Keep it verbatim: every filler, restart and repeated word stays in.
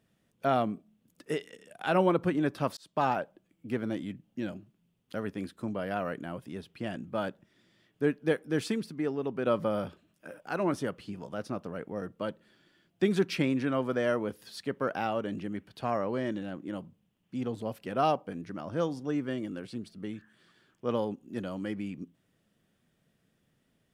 Um, it, I don't want to put you in a tough spot, given that you you know everything's kumbaya right now with E S P N, but there there there seems to be a little bit of a I don't want to say upheaval. That's not the right word, but things are changing over there with Skipper out and Jimmy Pitaro in, and uh, you know Beatles off Get Up, and Jamel Hill's leaving, and there seems to be little you know maybe